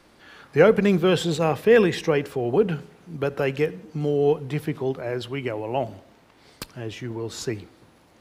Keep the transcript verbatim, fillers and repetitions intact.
The opening verses are fairly straightforward, but they get more difficult as we go along, as you will see.